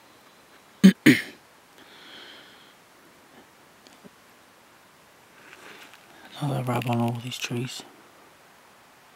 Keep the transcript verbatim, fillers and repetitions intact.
Another rub on all these trees.